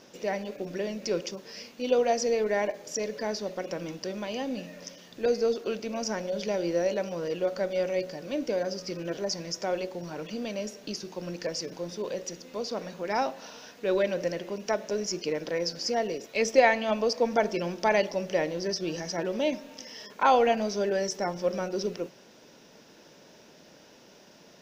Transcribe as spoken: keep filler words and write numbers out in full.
Este año cumple veintiocho y logra celebrar cerca a su apartamento en Miami. Los dos últimos años la vida de la modelo ha cambiado radicalmente. Ahora sostiene una relación estable con Harold Jiménez y su comunicación con su ex esposo ha mejorado luego de no tener contacto ni siquiera en redes sociales. Este año ambos compartieron para el cumpleaños de su hija Salomé. Ahora no solo están formando su propio